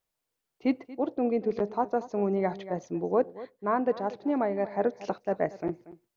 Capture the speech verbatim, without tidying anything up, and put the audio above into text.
Тэд үр дүнгийн төлөө тооцоолсон үнийг авч байсан бөгөөд наандаж албаны маягаар хариуцлагатай байсан.